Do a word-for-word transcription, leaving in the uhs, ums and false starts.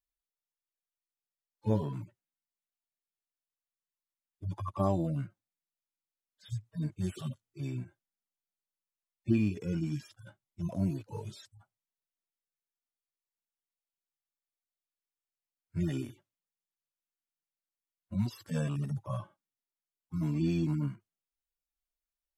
Om. Aum. Sitten kisattiin. Hiielistä ja onkoista. Neljä. Mustelma. Niin.